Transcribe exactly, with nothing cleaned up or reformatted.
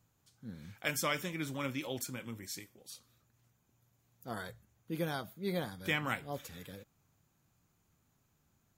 Hmm. And so I think it is one of the ultimate movie sequels. All right. You can have, you can have it. Damn right. I'll take it.